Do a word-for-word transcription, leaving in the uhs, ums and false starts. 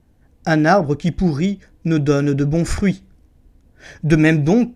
Un arbre qui pourrit ne donne de bons fruits. De même donc,